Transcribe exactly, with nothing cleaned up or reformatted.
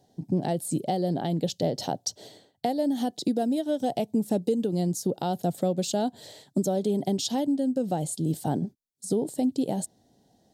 als sie Alan eingestellt hat. Alan hat über mehrere Ecken Verbindungen zu Arthur Frobisher und soll den entscheidenden Beweis liefern. So fängt die erste